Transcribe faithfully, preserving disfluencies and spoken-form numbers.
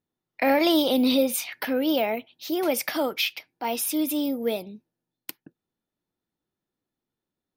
Early in his career, he was coached by Susie Wynn.